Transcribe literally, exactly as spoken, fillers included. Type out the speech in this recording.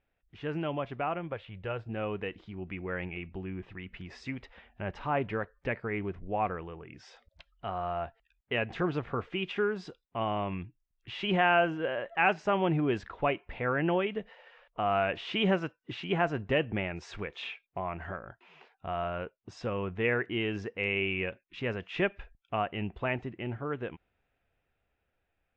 She doesn't know much about him, but she does know that he will be wearing a blue three-piece suit and a tie decorated with water lilies. Uh, yeah, in terms of her features, um, she has, uh, as someone who is quite paranoid, uh, she has a she has a dead man switch on her. Uh, so there is a she has a chip uh, implanted in her that